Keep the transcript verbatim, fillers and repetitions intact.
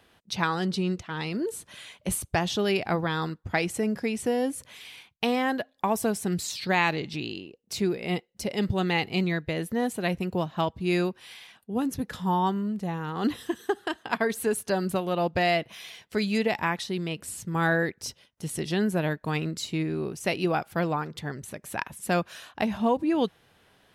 challenging times, especially around price increases, and also some strategy to to implement in your business that I think will help you once we calm down our systems a little bit, for you to actually make smart decisions that are going to set you up for long-term success. So I hope you will